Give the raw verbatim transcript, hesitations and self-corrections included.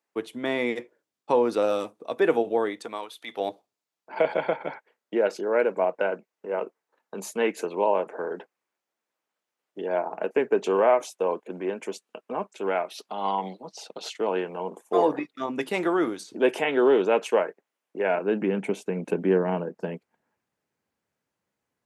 which may pose a, a bit of a worry to most people. Yes, you're right about that. Yeah, and snakes as well, I've heard. Yeah, I think the giraffes, though, could be interesting. Not giraffes. Um, what's Australia known for? Oh, the, um, the kangaroos. The kangaroos, that's right. Yeah, they'd be interesting to be around, I think.